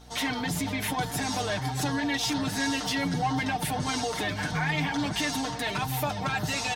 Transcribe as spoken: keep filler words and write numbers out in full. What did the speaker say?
Kim Missy before Timberland. Serena, she was in the gym warming up for Wimbledon. I ain't have no kids with them. I fuck Rod Digger.